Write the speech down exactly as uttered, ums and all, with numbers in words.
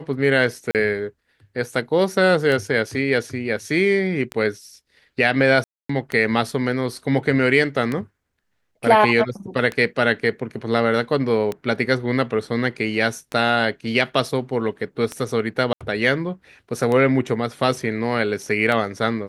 pues mira, este, esta cosa se hace así, así, así, y pues ya me das como que más o menos, como que me orientan, ¿no? Para que yo, Claro, no- para que, para que, porque pues la verdad cuando platicas con una persona que ya está, que ya pasó por lo que tú estás ahorita batallando, pues se vuelve mucho más fácil, ¿no? El seguir avanzando.